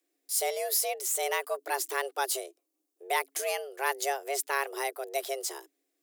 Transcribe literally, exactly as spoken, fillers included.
Seleucid सेनाको प्रस्थानपछि Bactrian राज्य विस्तार भएको देखिन्छ।